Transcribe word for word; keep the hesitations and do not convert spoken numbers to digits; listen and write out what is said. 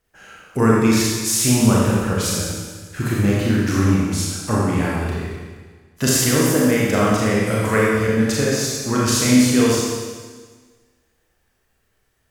Or at least seem like a person who could make your dreams a reality. The skills that made Dante a great hypnotist were the same skills